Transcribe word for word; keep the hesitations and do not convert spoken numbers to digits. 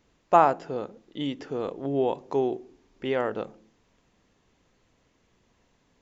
巴特伊特沃沟贝尔德。